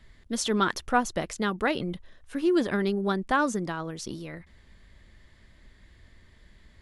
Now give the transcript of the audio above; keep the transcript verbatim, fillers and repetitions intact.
Mister Mott's prospects now brightened, for he was earning one thousand dollars a year.